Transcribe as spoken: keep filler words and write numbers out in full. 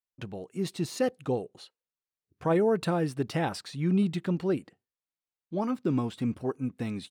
is to set goals. Prioritize the tasks you need to complete. One of the most important things